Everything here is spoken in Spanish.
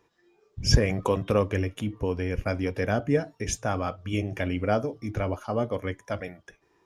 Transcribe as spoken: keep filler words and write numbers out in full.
Se encontró que el equipo de radioterapia estaba bien calibrado y trabajaba correctamente.